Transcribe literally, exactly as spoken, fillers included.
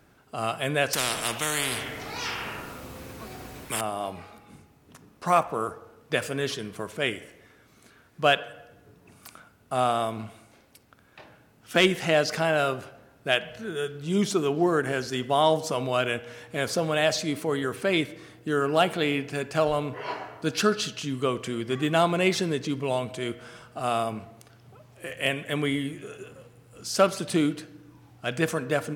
Uh, and that's a, a very um, proper definition for faith. But um, faith has kind of, that uh, use of the word has evolved somewhat. And, and if someone asks you for your faith, you're likely to tell them the church that you go to, the denomination that you belong to. Um, and, and we substitute a different definition